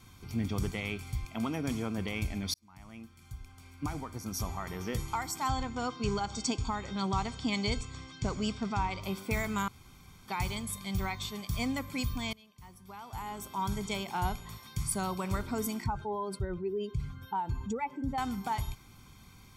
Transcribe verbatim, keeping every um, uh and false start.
can enjoy the day. And when they're enjoying the day and they're smiling, my work isn't so hard, is it? Our style at Evoke, we love to take part in a lot of candids, but we provide a fair amount of guidance and direction in the pre-planning as well as on the day of. So when we're posing couples, we're really um, directing them, but